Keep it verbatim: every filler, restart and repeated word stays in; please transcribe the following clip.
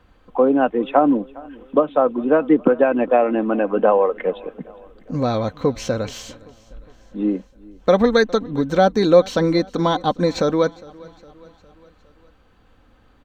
કોઈનાથી છાનું, બસ આ ગુજરાતી પ્રજાને કારણે મને બધા ઓળખે છે. વાહ વાહ, ખૂબ સરસ. જી પ્રફુલભાઈ, તો ગુજરાતી લોક સંગીતમાં આપની શરૂઆત